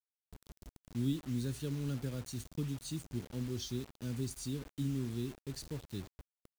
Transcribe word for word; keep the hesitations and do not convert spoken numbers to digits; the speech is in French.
Oui, nous affirmons l'impératif productif pour embaucher, investir, innover, exporter.